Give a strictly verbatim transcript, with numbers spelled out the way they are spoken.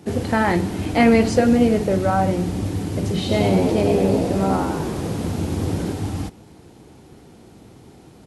At the time. And we have so many that they're rotting. It's a shame. We can't even eat them all.